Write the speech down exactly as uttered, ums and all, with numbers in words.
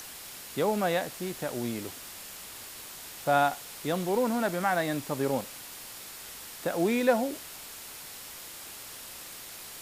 يوم يأتي تأويله. فينظرون هنا بمعنى ينتظرون تأويله،